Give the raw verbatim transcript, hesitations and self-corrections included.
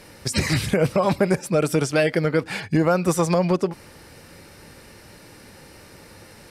vis tiek prie nuomonės, nors ir sveikinu, kad Juventusas man būtų